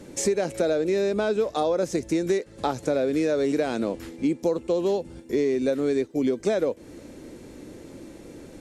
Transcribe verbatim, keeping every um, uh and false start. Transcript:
Era hasta la Avenida de Mayo, ahora se extiende hasta la Avenida Belgrano y por todo eh, la nueve de julio. Claro,